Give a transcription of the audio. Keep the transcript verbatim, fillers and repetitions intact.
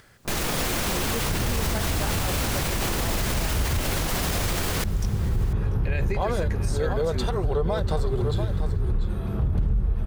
And I think there's a concern. 내가 차를 오랜만에 타서 그런지